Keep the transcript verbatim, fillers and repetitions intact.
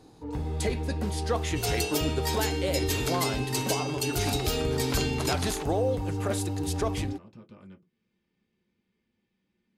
Tape the construction paper with the flat edge aligned to the bottom of your piece. Now just roll and press the construction.